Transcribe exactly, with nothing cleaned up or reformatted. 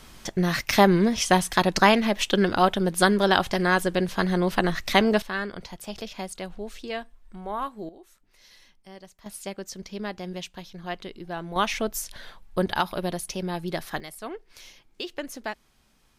nach Kremmen. Ich saß gerade dreieinhalb Stunden im Auto mit Sonnenbrille auf der Nase, bin von Hannover nach Kremmen gefahren und tatsächlich heißt der Hof hier Moorhof. Das passt sehr gut zum Thema, denn wir sprechen heute über Moorschutz und auch über das Thema Wiedervernässung. Ich bin zu